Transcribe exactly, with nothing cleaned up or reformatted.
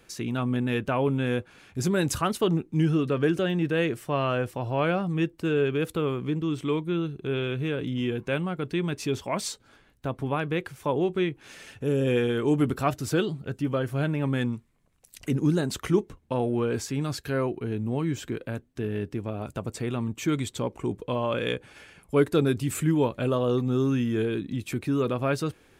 senere. Men øh, der er jo en, øh, simpelthen en transfernyhed, der vælter ind i dag fra, fra højre, midt øh, efter vinduet lukket øh, her i Danmark, og det er Mathias Ross, der er på vej væk fra O B. Øh, O B bekræftede selv, at de var i forhandlinger med en En udlandsk klub, og øh, senere skrev øh, Nordjyske, at øh, det var, der var tale om en tyrkisk topklub, og øh, rygterne de flyver allerede nede i, øh, i Tyrkiet, og der er faktisk også